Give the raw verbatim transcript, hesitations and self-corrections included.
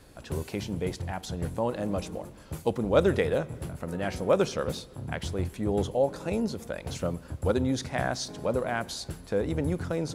to location-based apps on your phone, and much more. Open weather data from the National Weather Service actually fuels all kinds of things, from weather newscasts to weather apps to even UClaim's